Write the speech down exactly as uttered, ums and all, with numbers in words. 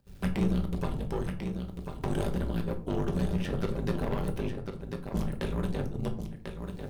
തട്ടിയതാണെന്ന് പറഞ്ഞപ്പോൾ പുരാതനമായ ഓടുമേൽ ക്ഷേത്രത്തിന്റെ കവാടത്തിൽ ക്ഷേത്രത്തിന്റെ കവാടത്തിലൂടെ ഞാൻ നിന്നു നെട്ടലോടെ ഞാൻ